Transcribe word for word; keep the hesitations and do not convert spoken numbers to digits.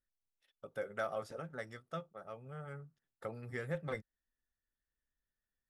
Tôi tưởng đâu ông sẽ rất là nghiêm túc và ông ờ, cống hiến hết mình.